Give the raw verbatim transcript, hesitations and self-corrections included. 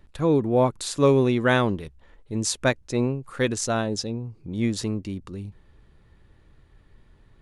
Toad walked slowly round it, inspecting, criticizing, musing deeply.